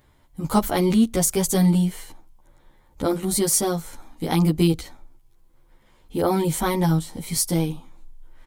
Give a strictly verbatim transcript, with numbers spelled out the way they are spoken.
Im Kopf ein Lied, das gestern lief. Don't lose yourself, wie ein Gebet. You only find out if you stay.